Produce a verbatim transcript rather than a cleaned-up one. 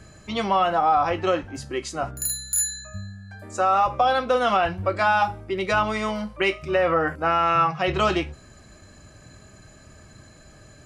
Yun yung mga naka-hydraulic disc brakes na. Sa pakiramdam naman, pagka piniga mo yung brake lever ng hydraulic,